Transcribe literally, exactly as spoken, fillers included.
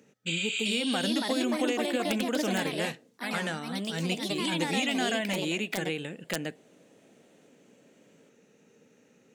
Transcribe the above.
தெய்வத்தையே மறந்து போயிரும் போல இருக்கு அப்படின்னு கூட சொன்னாருல்ல. ஆனா அன்னைக்கு அந்த வீரநாராயண ஏரி கரையில இருக்க அந்த